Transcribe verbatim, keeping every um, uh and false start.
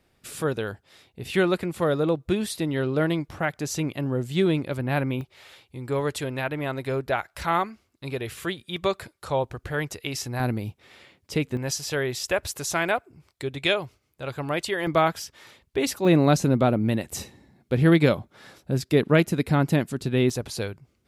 further. If you're looking for a little boost in your learning, practicing, and reviewing of anatomy, you can go over to anatomy on the go dot com and get a free ebook called Preparing to Ace Anatomy. Take the necessary steps to sign up. Good to go. That'll come right to your inbox, basically in less than about a minute. But here we go. Let's get right to the content for today's episode.